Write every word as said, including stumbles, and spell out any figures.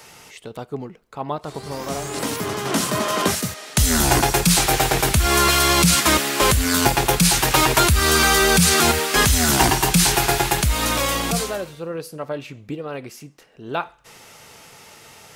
İşte takımul. Kamata kopmalara. Salutare tuturor, sunt Rafael și bine m-am regăsit la